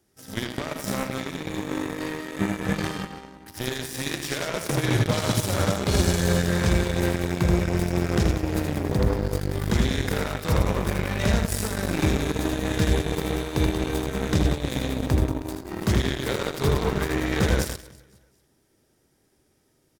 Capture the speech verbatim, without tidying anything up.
Вы пацаны, где сейчас вы пацаны? Вы готовы мне цены? Вы готовы?